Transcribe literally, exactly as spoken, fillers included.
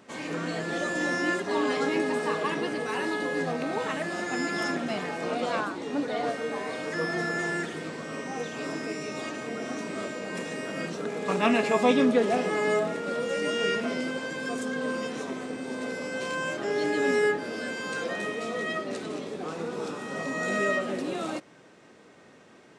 Còn đó là số phí giống chưa vậy?